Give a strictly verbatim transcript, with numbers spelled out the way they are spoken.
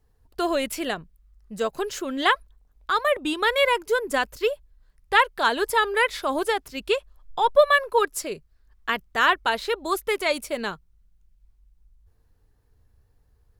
হয়েছিলাম যখন শুনলাম আমার বিমানের একজন যাত্রী তার কালো চামড়ার সহযাত্রীকে অপমান করছে আর তার পাশে বসতে চাইছে না।